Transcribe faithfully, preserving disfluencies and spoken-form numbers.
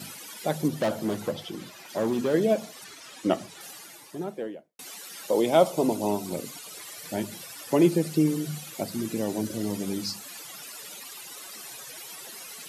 That comes back to my question. Are we there yet? No, we're not there yet. But we have come a long way, right? twenty fifteen, that's when we get our one point oh release.